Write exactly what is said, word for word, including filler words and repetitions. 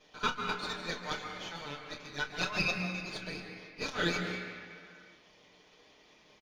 I'm sitting there watching the show and I'm thinking, I'm yelling at the speaker, Hillary,